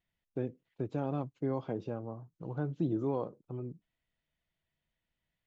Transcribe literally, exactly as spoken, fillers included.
在在加拿大不有海鲜吗？我看自己做，他们